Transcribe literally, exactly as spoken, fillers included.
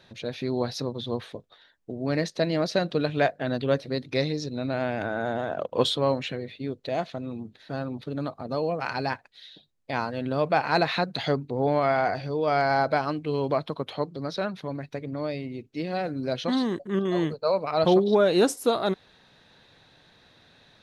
مش عارف ايه هو سبب ظروفها. وناس تانية مثلا تقول لك لا انا دلوقتي بقيت جاهز ان انا اسرة ومش عارف ايه وبتاع، فانا فأنا المفروض ان انا ادور على، يعني اللي هو بقى على حد حب، هو هو بقى عنده بقى طاقة حب مثلا، فهو محتاج ان هو يديها لشخص، امم او امم بيدور على شخص. هو يسطا